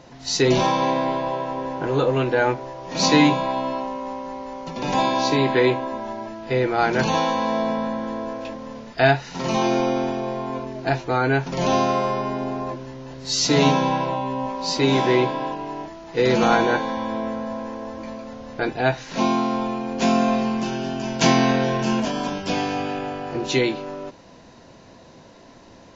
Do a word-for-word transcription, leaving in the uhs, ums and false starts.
C, and a little rundown: C, C B, A minor, F, F minor, C, C B, A minor, and F, and G.